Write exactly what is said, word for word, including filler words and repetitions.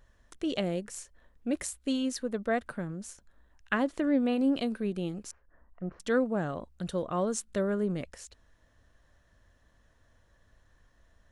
The eggs, mix these with the breadcrumbs, add the remaining ingredients, and stir well until all is thoroughly mixed.